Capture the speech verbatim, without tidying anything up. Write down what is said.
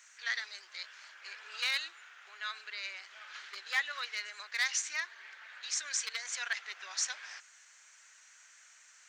Claramente, eh, Miguel, un hombre de diálogo y de democracia, hizo un silencio respetuoso.